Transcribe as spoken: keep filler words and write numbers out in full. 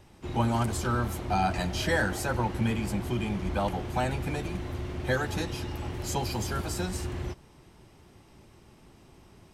Going on to serve uh, and chair several committees, including the Belleville Planning Committee, Heritage, Social Services,